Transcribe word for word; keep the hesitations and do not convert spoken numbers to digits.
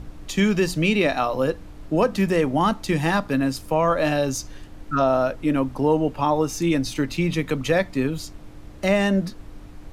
to this media outlet, what do they want to happen as far as, uh, you know, global policy and strategic objectives? And